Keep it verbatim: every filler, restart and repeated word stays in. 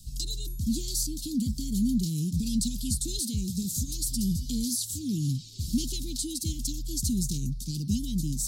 Yes, you can get that any day, but on Talkies Tuesday, the Frosty is free. Make every Tuesday a Talkies Tuesday. Gotta be Wendy's.